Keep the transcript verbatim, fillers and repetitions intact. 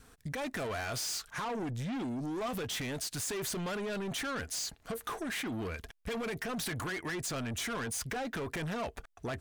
Geico asks, how would you love a chance to save some money on insurance? Of course you would. And when it comes to great rates on insurance, Geico can help. Like